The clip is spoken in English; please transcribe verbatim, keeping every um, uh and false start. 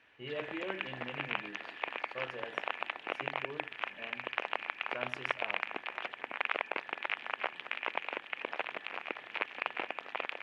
He appeared in many movies, such as Sindoor and Chances Are.